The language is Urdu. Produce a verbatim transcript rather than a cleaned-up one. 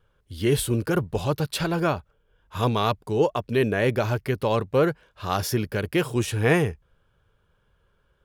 یہ سن کر بہت اچھا لگا! ہم آپ کو اپنے نئے گاہک کے طور پر حاصل کر کے خوش ہیں۔